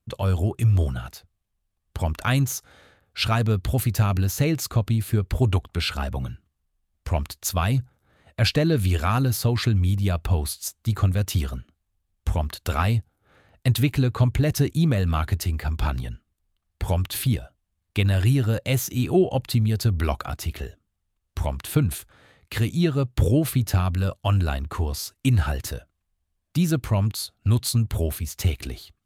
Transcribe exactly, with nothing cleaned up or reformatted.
Euro im Monat. Prompt eins. Schreibe profitable Sales-Copy für Produktbeschreibungen. Prompt zwei. Erstelle virale Social-Media-Posts, die konvertieren. Prompt drei. Entwickle komplette E-Mail-Marketing-Kampagnen. Prompt vier. Generiere S E O-optimierte Blogartikel. Prompt fünf. Kreiere profitable Online-Kurs-Inhalte. Diese Prompts nutzen Profis täglich.